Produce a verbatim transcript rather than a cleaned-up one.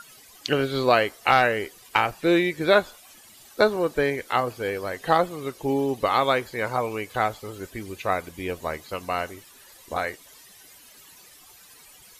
And it's just like, alright, I feel you, because that's, that's one thing I would say. Like, costumes are cool, but I like seeing Halloween costumes that people try to be of, like, somebody. Like,